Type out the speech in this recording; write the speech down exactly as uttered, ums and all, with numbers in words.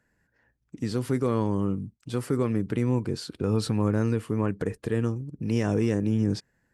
Y yo fui con, yo fui con mi primo, que es- los dos somos grandes, fuimos al preestreno, ni había niños.